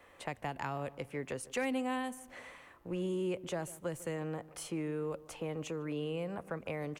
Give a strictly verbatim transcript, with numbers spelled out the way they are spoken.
check that out if you're just joining us. We just listened to Tangerine from Aaron